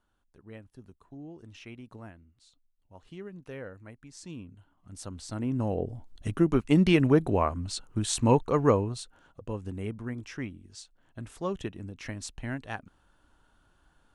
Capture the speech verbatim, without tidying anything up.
that ran through the cool and shady glens, while here and there might be seen, on some sunny knoll, a group of Indian wigwams whose smoke arose above the neighboring trees and floated in the transparent atmosphere.